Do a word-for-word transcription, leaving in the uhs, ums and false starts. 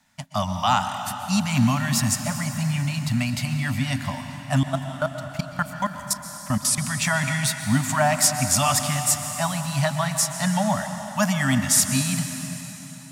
Alive, eBay Motors has everything you need to maintain your vehicle and level it up to peak performance. From superchargers, roof racks, exhaust kits, L E D headlights, and more. Whether you're into speed,